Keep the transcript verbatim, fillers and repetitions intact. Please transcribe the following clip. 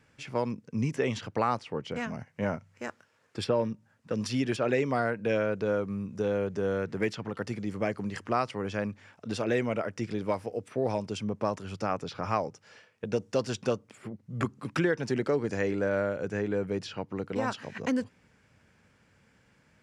Als je van niet eens geplaatst wordt, zeg ja. maar. Ja. ja. Dus dan, dan zie je dus alleen maar de, de, de, de, de wetenschappelijke artikelen die voorbij komen die geplaatst worden, zijn dus alleen maar de artikelen waarvoor op voorhand dus een bepaald resultaat is gehaald. Ja, dat, dat, is, dat bekleurt natuurlijk ook het hele, het hele wetenschappelijke ja, landschap. Dan. En het